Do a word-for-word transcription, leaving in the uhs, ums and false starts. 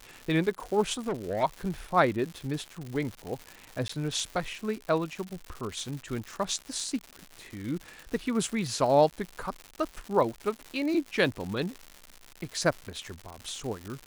that in the course of the walk confided to Mister Winkle as an especially eligible person to entrust the secret to, that he was resolved to cut the throat of any gentleman, except Mister Bob Sawyer,